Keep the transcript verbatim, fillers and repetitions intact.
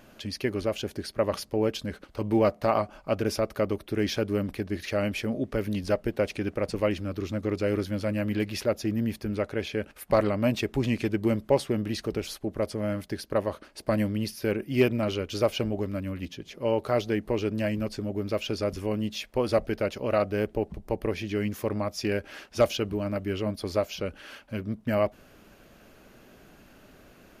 Czyńskiego zawsze w tych sprawach społecznych to była ta adresatka, do której szedłem, kiedy chciałem się upewnić, zapytać, kiedy pracowaliśmy nad różnego rodzaju rozwiązaniami legislacyjnymi w tym zakresie w parlamencie. Później, kiedy byłem posłem, blisko też współpracowałem w tych sprawach z panią minister i jedna rzecz, zawsze mogłem na nią liczyć. O każdej porze dnia i nocy mogłem zawsze zadzwonić, po, zapytać o radę, po, poprosić o informacje. Zawsze była na bieżąco, zawsze miała